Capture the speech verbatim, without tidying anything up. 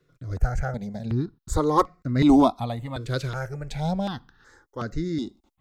หรือไว้ท่าช้ากว่านี้ไหมหรือสล็อตไม่รู้อะอะไรที่มันช้าๆคือมันช้ามากกว่าที่